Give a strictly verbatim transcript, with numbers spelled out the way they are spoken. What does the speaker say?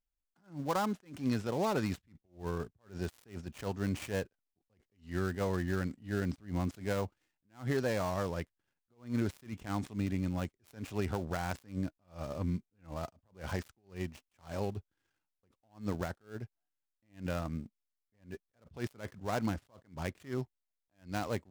what I'm thinking is that a lot of these people were part of this Save the Children shit like a year ago or a year and, year and three months ago. Now here they are, like, going into a city council meeting and, like, essentially harassing, uh, um, you know, uh, probably a high school-age child, like, on the record. And, um, and at a place that I could ride my fucking bike to. And that, like,